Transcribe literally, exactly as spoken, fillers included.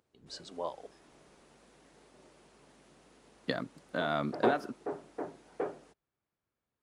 as well. Yeah, um, and that's